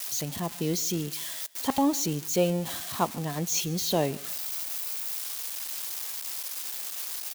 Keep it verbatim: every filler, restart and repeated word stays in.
乘客表示，他當時正合眼淺睡。